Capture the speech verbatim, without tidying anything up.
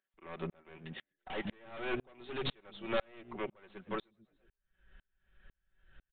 No, totalmente. Ahí te deja ver cuando seleccionas una, eh, como cuál es el porcentaje.